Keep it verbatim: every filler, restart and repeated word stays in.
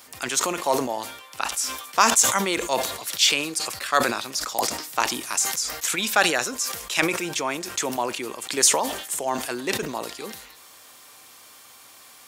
I'm just going to call them all fats. Fats are made up of chains of carbon atoms called fatty acids. Three fatty acids, chemically joined to a molecule of glycerol, form a lipid molecule,